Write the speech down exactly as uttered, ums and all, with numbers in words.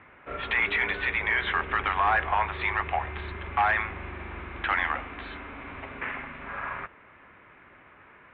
Stay tuned to City News for further live on-the-scene reports. I'm Tony Rhodes.